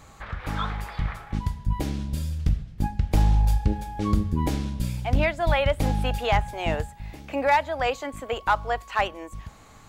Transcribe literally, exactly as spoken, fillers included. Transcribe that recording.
And here's the latest in C P S news. Congratulations to the Uplift Titans.